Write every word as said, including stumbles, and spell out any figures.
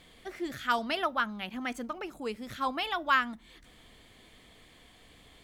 ก็คือเขาไม่ระวังไงทำไมฉันต้องไปคุยคือเขาไม่ระวัง